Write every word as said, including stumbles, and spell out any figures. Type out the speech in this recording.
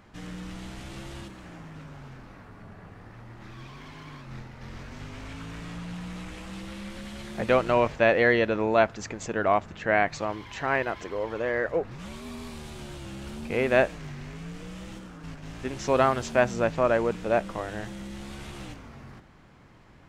I don't know if that area to the left is considered off the track, so I'm trying not to go over there. Oh, okay, that didn't slow down as fast as I thought I would for that corner.